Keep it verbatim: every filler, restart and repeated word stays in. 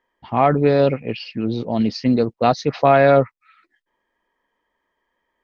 hardware. It uses only single classifier.